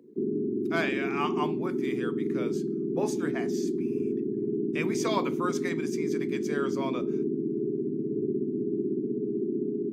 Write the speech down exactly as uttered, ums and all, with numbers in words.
Hey, I'm with you here because Mostert has speed. And we saw in the first game of the season against Arizona,